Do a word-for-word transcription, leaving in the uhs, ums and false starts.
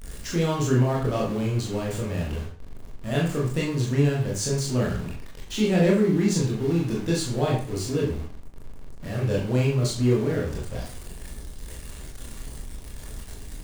Trion's remark about Wayne's wife Amanda. And from things Rena had since learned, she had every reason to believe that this wife was living, and that Wayne must be aware of the fact.